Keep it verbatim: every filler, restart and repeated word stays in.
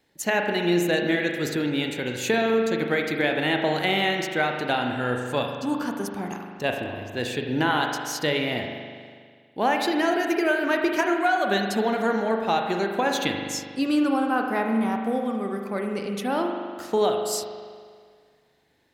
What's happening is that Meredith was doing the intro to the show, took a break to grab an apple, and dropped it on her foot. We'll cut this part out. Definitely. This should not stay in. Well, actually, now that I think about it, it might be kind of relevant to one of her more popular questions. You mean the one about grabbing an apple when we're recording the intro? Close.